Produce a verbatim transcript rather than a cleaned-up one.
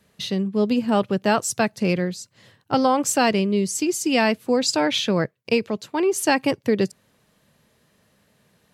will be held without spectators, alongside a new C C I four-star short, April twenty-second through the